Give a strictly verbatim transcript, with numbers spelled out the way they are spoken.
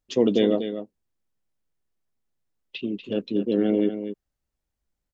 छोड़ देगा। ठीक है ठीक है, मैं